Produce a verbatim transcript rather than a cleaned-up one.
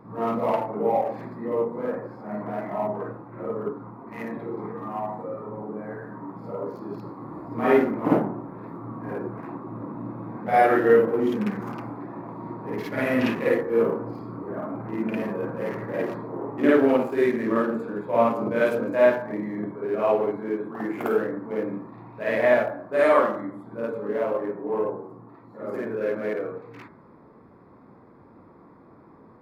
runs off the wall sixty yards away. Same thing over other tangents that run off of over there. So it's just it's amazing that battery revolution expanding capabilities, you know, even in the education. You never want to see the emergency response investments have to be used, but it always is reassuring when they have, they are used. That's the reality of the world. I see that they made a